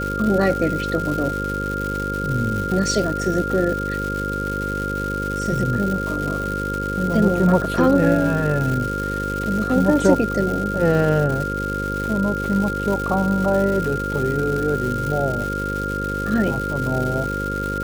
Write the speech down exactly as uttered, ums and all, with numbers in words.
考えてる人ほど話が続く、続くのかな。うん、でもなんか考え、考えすぎても、えー、人の気持ちを考えるというよりも、はい、その